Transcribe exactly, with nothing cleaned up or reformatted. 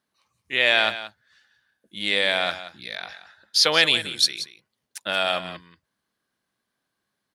Yeah. Yeah. Yeah. So, any whoosie. Um,